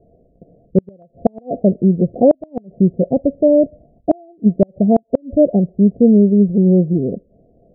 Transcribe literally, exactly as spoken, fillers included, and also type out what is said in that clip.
We get a shout out from Idris Elba on a future episode, and you get to have input on future movies we review.